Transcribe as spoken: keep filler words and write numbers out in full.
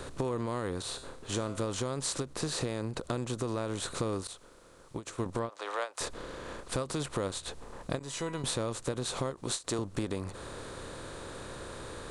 Poor Marius! Jean Valjean slipped his hand under the latter's clothes, which were broadly rent, felt his breast, and assured himself that his heart was still beating.